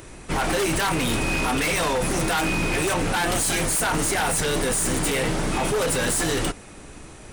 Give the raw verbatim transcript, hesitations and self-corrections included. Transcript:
啊，可以让你啊没有负担，不用担心上下车的时间啊，或者是